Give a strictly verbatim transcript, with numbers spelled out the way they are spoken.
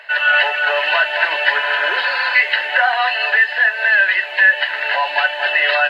ඔබ මට පුදුයි දහම් දෙසන විට මමත් නිවන්